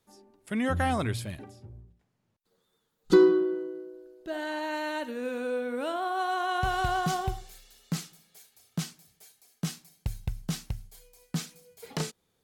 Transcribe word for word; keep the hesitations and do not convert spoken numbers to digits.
For New York Islanders fans. Batter up.